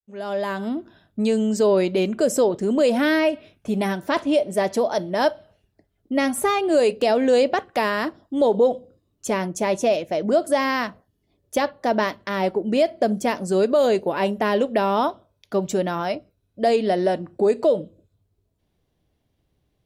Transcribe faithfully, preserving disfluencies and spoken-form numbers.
Lo lắng, nhưng rồi đến cửa sổ thứ mười hai thì nàng phát hiện ra chỗ ẩn nấp. Nàng sai người kéo lưới bắt cá, mổ bụng. Chàng trai trẻ phải bước ra. Chắc các bạn ai cũng biết tâm trạng rối bời của anh ta lúc đó. Công chúa nói, đây là lần cuối cùng.